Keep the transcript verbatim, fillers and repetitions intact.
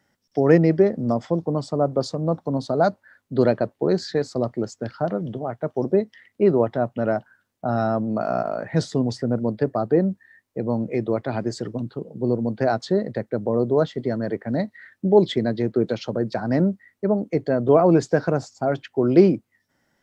পড়ে নেবে, নফল কোন সালাত বা সুন্নাত কোন সালাত দুই রাকাত পড়ে সে সালাতুল ইস্তিখারার দোয়াটা পড়বে। এই দোয়াটা আপনারা হিসনুল মুসলিমের মধ্যে পাবেন এবং এই দোয়াটা হাদিসের গ্রন্থগুলোর মধ্যে আছে। এটা একটা বড় দোয়া, সেটি আমি আর এখানে বলছি না যেহেতু এটা সবাই জানেন। এবং এটা দোয়াউল ইস্তিখারা সার্চ করলেই